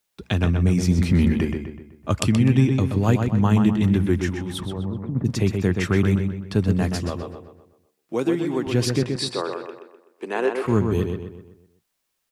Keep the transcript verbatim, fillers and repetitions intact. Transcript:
an amazing community. A community of like-minded individuals who are looking to take their trading to the next level. Whether you are just getting started, been at it for a bit,